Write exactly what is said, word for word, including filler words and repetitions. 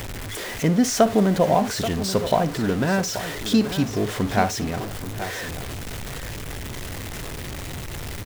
And this supplemental oxygen supplied through the mask keep people from passing out.